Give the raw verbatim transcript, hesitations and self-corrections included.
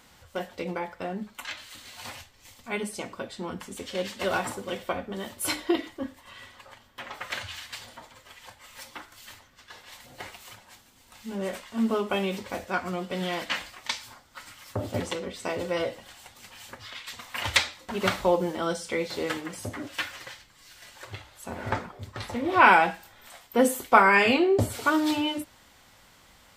collecting back then. I had a stamp collection once as a kid. It lasted like five minutes. Another envelope. I need to cut that one open yet. There's the other side of it. Edith Holden illustrations, et cetera. So yeah, the spines on these